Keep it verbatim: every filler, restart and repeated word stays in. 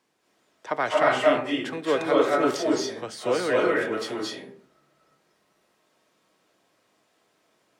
他把上帝称作他的父亲和所有人的父亲。